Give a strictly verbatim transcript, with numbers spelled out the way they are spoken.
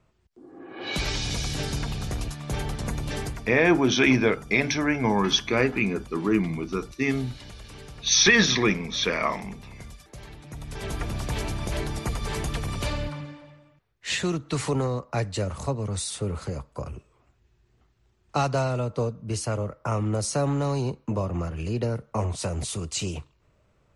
Air was either entering or escaping at the rim with a thin, sizzling sound. Shurtufuna ajjar khabar surxi qol. Adalatot bisaror amna samnoi bormar leader Aung San Suu Kyi.